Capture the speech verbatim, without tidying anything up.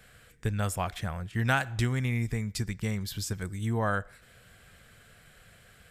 the Nuzlocke challenge. You're not doing anything to the game specifically. You are